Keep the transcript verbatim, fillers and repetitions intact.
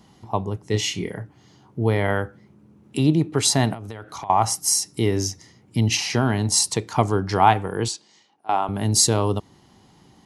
public this year, where eighty percent of their costs is insurance to cover drivers. Um, and so the